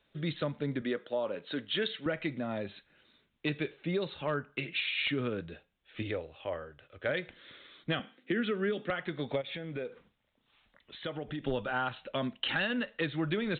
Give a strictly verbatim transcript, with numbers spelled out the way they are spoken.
be something to be applauded. So just recognize if it feels hard, it should feel hard, okay? Now, here's a real practical question that several people have asked. Um, can, as we're doing this